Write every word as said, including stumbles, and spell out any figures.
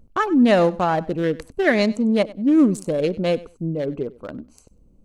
I know by bitter experience, and yet you say it makes no difference.